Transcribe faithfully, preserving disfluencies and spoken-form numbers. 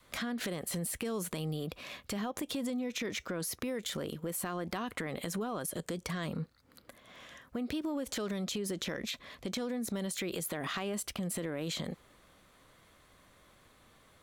confidence, and skills they need to help the kids in your church grow spiritually with solid doctrine as well as a good time. When people with children choose a church, the children's ministry is their highest consideration.